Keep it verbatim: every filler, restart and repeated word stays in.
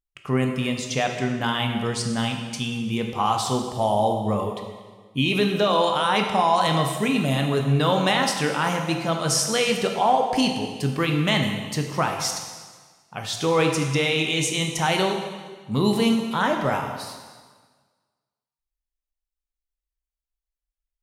Corinthians chapter nine, verse nineteen, the Apostle Paul wrote, "Even though I, Paul, am a free man with no master, I have become a slave to all people to bring many to Christ." Our story today is entitled, Moving Eyebrows.